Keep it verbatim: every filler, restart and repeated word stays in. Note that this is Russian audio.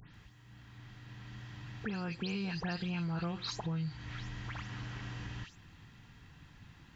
Пелагея, Дарья, Мороз, конь.